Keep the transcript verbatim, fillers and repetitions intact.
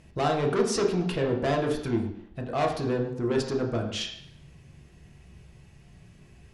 Lying a good second came a band of three, and after them the rest in a bunch.